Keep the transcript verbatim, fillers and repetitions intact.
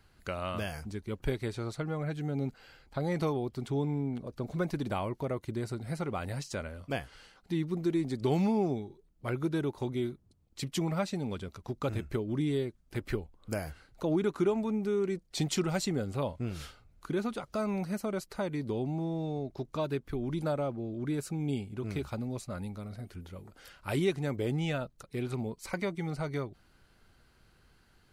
네. 이제 옆에 계셔서 설명을 해주면은 당연히 더 어떤 좋은 어떤 코멘트들이 나올 거라고 기대해서 해설을 많이 하시잖아요. 네. 근데 이분들이 이제 너무 말 그대로 거기에 집중을 하시는 거죠. 그러니까 국가 음. 대표, 우리의 대표. 네. 그러니까 오히려 그런 분들이 진출을 하시면서 음. 그래서 약간 해설의 스타일이 너무 국가대표, 우리나라, 뭐, 우리의 승리, 이렇게 음. 가는 것은 아닌가 하는 생각이 들더라고요. 아예 그냥 매니아, 예를 들어서 뭐, 사격이면 사격.